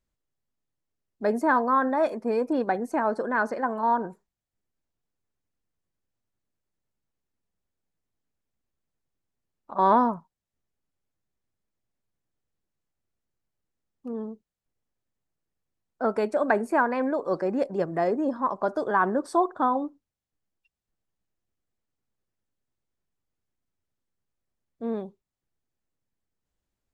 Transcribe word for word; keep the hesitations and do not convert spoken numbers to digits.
Bánh xèo ngon đấy, thế thì bánh xèo chỗ nào sẽ là ngon? Ồ. Ừ. Ở cái chỗ bánh xèo nem lụi ở cái địa điểm đấy thì họ có tự làm nước sốt không? Ừ.